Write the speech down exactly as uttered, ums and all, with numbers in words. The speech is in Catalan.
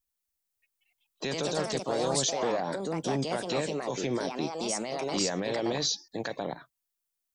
Té tot el que podeu esperar d'un paquet ofimàtic i, a més a més, en català.